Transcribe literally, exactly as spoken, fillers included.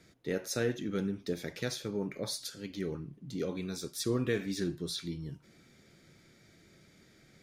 Derzeit übernimmt der Verkehrsverbund Ost Region die Organisation der Wieselbuslinien.